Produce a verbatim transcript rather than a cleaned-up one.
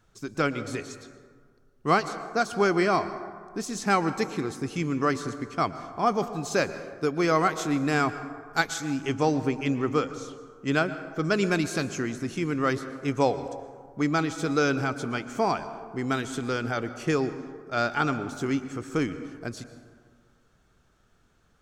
that don't exist. Right? That's where we are. This is how ridiculous the human race has become. I've often said that we are actually now actually evolving in reverse. You know, for many, many centuries, the human race evolved. We managed to learn how to make fire. We managed to learn how to kill uh, animals to eat for food and to